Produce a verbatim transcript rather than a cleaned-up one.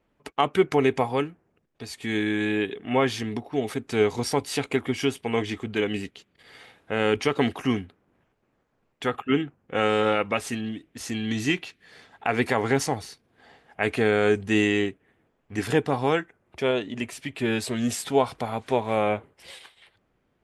Un peu pour les paroles, parce que moi j'aime beaucoup en fait euh, ressentir quelque chose pendant que j'écoute de la musique. Euh, tu vois comme Clown. Tu vois Clown, euh, bah c'est une, c'est une musique avec un vrai sens, avec euh, des des vraies paroles. Tu vois, il explique euh, son histoire par rapport à